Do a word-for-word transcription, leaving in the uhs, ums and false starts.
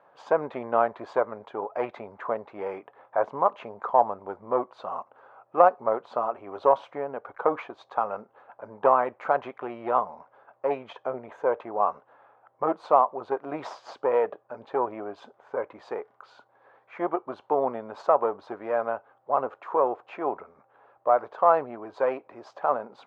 seventeen ninety-seven to eighteen twenty-eight has much in common with Mozart. Like Mozart, he was Austrian, a precocious talent, and died tragically young, aged only thirty-one. Mozart was at least spared until he was thirty-six. Schubert was born in the suburbs of Vienna, one of twelve children. By the time he was eight, his talents